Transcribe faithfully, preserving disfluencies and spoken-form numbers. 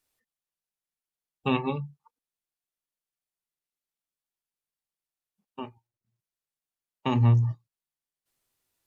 Hı hı. Hı hı. Hı.